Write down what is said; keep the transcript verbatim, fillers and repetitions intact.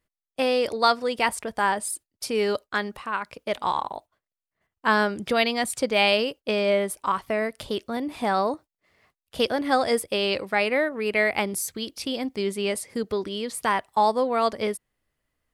a lovely guest with us to unpack it all. Um, joining us today is author Caitlin Hill. Caitlin Hill is a writer, reader, and sweet tea enthusiast who believes that all the world is